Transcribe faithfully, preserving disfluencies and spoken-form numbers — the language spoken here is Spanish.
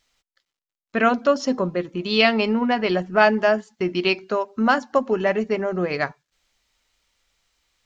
Pronto se convertirían en una de las bandas de directo más populares de Noruega.